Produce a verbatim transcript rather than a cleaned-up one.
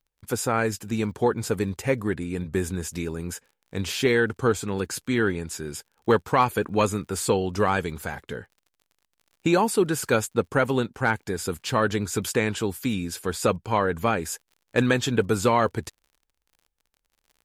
emphasized the importance of integrity in business dealings and shared personal experiences where profit wasn't the sole driving factor. He also discussed the prevalent practice of charging substantial fees for subpar advice and mentioned a bizarre potential